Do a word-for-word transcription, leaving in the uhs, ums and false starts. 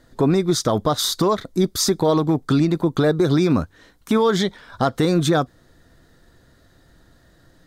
Comigo está o pastor e psicólogo clínico Kleber Lima, que hoje atende a